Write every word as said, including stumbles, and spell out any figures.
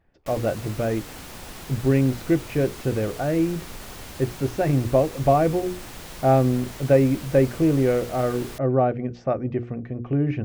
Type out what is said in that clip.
of that debate bring scripture to their aid. It's the same Bible. Um, they they clearly are, are arriving at slightly different conclusions.